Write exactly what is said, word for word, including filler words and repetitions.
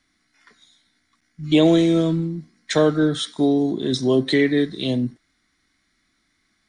Gillingham Charter School is located in